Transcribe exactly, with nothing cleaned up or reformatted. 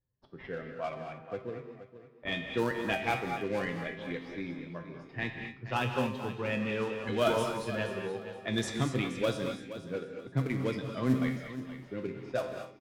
per share on the bottom line quickly. And during, and that happened during that G F C when the market was tanking. Because iPhones were brand new. It was. It was inevitable. And this company wasn't, the company wasn't owned by someone, so nobody could sell it.